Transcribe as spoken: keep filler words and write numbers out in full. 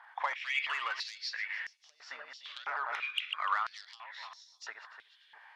Quite frankly, let's face it, placing another around your house,